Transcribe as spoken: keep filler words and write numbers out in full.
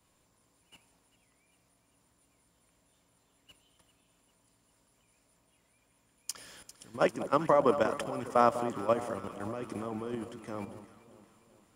They're making, I'm probably about twenty-five feet away from it. They're making no move to come